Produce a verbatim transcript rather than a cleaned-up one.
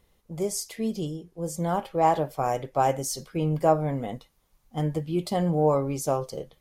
This treaty was not ratified by the Supreme Government, and the Bhutan War resulted.